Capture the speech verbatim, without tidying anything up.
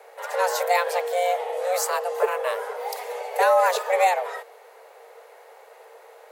que nós tivemos aqui no estado do Paraná. Então, acho que primeiro